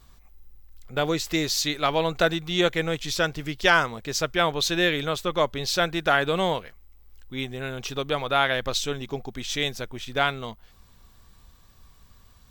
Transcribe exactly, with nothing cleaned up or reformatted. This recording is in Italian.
da voi stessi, la volontà di Dio è che noi ci santifichiamo e che sappiamo possedere il nostro corpo in santità ed onore. Quindi noi non ci dobbiamo dare alle passioni di concupiscenza a cui ci danno